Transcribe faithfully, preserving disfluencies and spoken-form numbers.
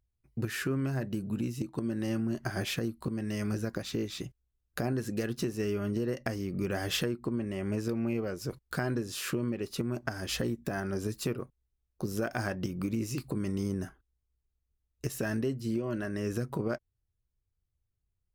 bushuume aha diguri ikumi n'emwe aha shaaha ikumi n'emwe z'akasheeshe kandi zigaruke zeeyongyere ahaiguru aha shaaha ikumi n'emwe z'omwebazyo kandi zishuumire kimwe aha shaaha itaano z'ekiro kuza aha diguri ikumi n'ina. Esande egi yoona neeza kuba